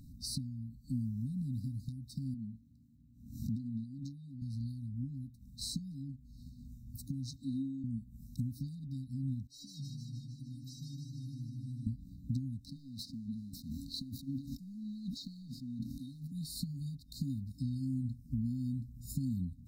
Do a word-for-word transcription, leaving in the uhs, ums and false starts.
So, you know, women had a hard time doing laundry. It was a lot of work. So, of course, you reflect that on your during the chaos through an elephant. So, from the early childhood, every Soviet kid learned one thing.